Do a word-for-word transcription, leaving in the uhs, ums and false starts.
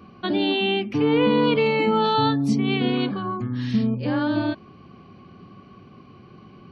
많이 그리워지고